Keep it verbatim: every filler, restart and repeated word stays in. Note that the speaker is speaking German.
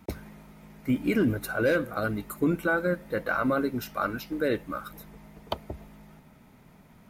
Die Edelmetalle waren die Grundlage der damaligen spanischen Weltmacht.